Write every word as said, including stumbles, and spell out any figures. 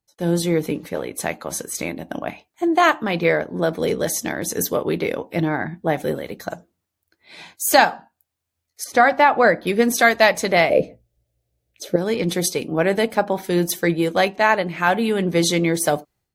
Those are your think, feel, eat cycles that stand in the way. And that, my dear lovely listeners, is what we do in our Lively Lady Club. So start that work. You can start that today. It's really interesting. What are the couple foods for you like that? And how do you envision yourself